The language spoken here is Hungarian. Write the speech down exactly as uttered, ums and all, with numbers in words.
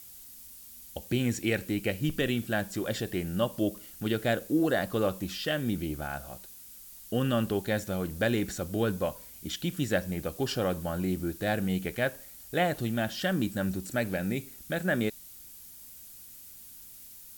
A pénz értéke hiperinfláció esetén napok vagy akár órák alatt is semmivé válhat. Onnantól kezdve, hogy belépsz a boltba és kifizetnéd a kosaradban lévő termékeket, lehet, hogy már semmit nem tudsz megvenni, mert nem ér